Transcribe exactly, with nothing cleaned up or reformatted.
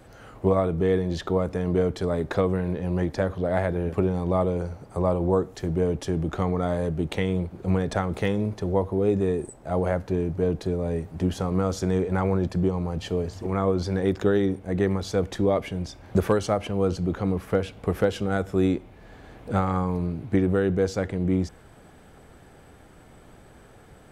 roll out of bed and just go out there and be able to like cover and, and make tackles. Like I had to put in a lot of a lot of work to be able to become what I became. And when the time came to walk away, that I would have to be able to like do something else, and, it, and I wanted it to be on my choice. When I was in the eighth grade, I gave myself two options. The first option was to become a prof professional athlete, um, be the very best I can be.